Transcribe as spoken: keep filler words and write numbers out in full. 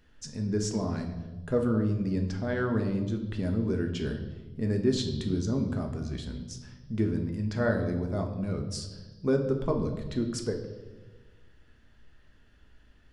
in this line, covering the entire range of piano literature, in addition to his own compositions, given entirely without notes, led the public to expect